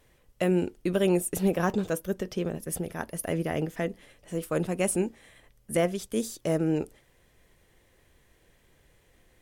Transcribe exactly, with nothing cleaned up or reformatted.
Ähm, übrigens ist mir gerade noch das dritte Thema, das ist mir gerade erst wieder eingefallen, das habe ich vorhin vergessen. Sehr wichtig, ähm,